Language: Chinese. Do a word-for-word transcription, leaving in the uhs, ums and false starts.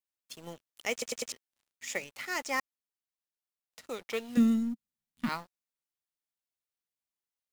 题目。来，水獭家特征呢？好。